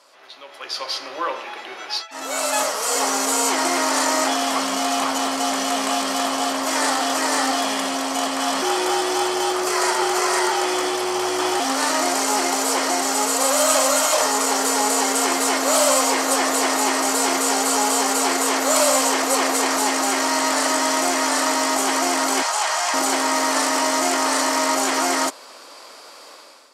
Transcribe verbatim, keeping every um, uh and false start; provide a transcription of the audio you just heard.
There's no place else in the world you can do this.